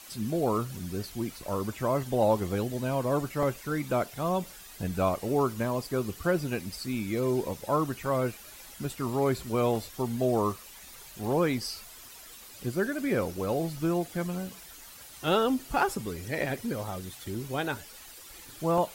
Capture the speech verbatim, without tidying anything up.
and more in this week's Arbitrage blog, available now at arbitrage trade dot com and .org. Now let's go to the president and C E O of Arbitrage, Mister Royce Wells, for more. Royce, is there going to be a Wells bill coming out? Um, possibly. Hey, I can build houses too. Why not? Well,